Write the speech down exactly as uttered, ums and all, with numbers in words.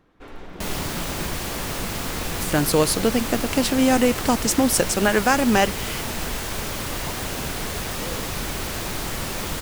Fransås, och då tänkte jag att då kanske vi gör det i potatismoset. Så när det värmer